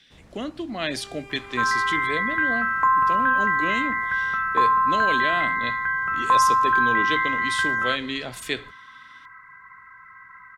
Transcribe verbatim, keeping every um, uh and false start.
Quanto mais competências tiver, melhor. Então é um ganho, é, não olhar, né, e essa tecnologia, quando isso vai me afetar